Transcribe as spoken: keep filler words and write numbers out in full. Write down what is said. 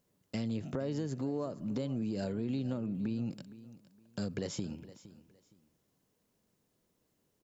And if prices go up, then we are really not being a blessing.